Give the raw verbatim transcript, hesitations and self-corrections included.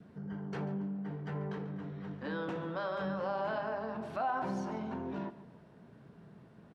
In my life I've seen